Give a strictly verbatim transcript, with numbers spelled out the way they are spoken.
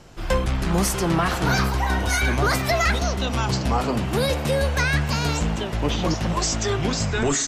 Musste machen. Musste machen. Musste machen. Musste machen. Musste machen. Musste machen. Musste. Musste. Musste.